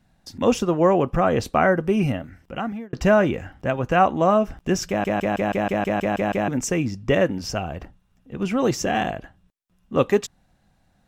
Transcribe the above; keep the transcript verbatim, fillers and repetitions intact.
Most of the world would probably aspire to be him, but I'm here to tell you that without love, this guy can't even say he's dead inside. It was really sad. Look, it's